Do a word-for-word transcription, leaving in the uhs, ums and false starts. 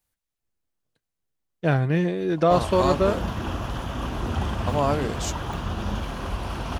Yani daha Ama sonra abi da ama abi şu-